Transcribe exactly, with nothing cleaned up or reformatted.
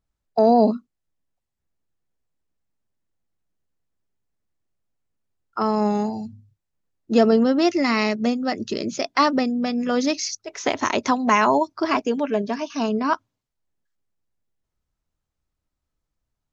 Ồ, ờ, giờ mình mới biết là bên vận chuyển sẽ à, bên bên logistics sẽ phải thông báo cứ hai tiếng một lần cho khách hàng đó.